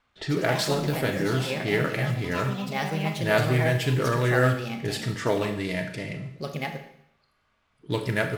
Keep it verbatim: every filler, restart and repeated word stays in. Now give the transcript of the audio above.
Two excellent defenders here and here. And as we mentioned, and as we mentioned earlier, is controlling the ant game. Looking at the, looking at the